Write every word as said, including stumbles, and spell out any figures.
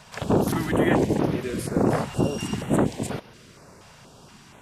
Who would you get? It is. Uh,